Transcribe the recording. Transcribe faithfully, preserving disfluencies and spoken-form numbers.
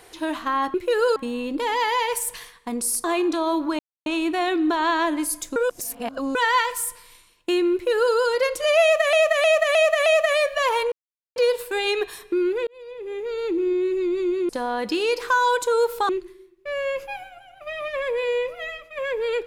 her happiness, and signed away their malice to scarce. Impudently they, they, they, they, they then did frame, mm-hmm, studied how to fun.